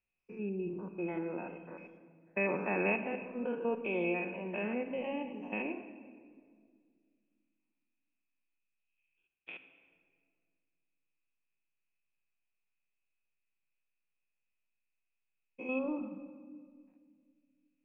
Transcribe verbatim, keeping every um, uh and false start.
Y pegarla. Pero, o sea, no es el punto tuvo que llegar. ¿Realmente era necesario? Sí.